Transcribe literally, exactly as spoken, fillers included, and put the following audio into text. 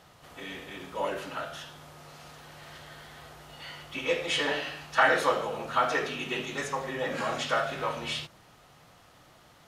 äh, geholfen hat. Die ethnische Teilsäuberung hatte die Identitätsprobleme in Neuenstadt jedoch nicht